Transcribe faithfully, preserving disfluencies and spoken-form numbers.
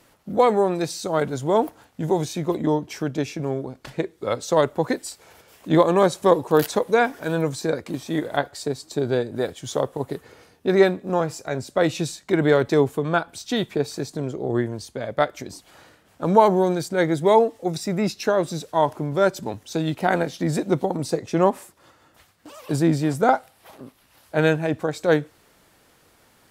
While we're on this side as well, you've obviously got your traditional hip uh, side pockets. You've got a nice Velcro top there, and then obviously that gives you access to the, the actual side pocket. Yet again, nice and spacious, going to be ideal for maps, G P S systems, or even spare batteries. And while we're on this leg as well, obviously these trousers are convertible, so you can actually zip the bottom section off, as easy as that, and then hey presto,